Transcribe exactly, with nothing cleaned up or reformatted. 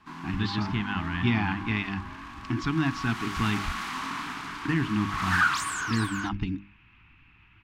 I this just came out, right? Yeah, yeah, yeah. And some of that stuff, it's like, there's no plot. There's nothing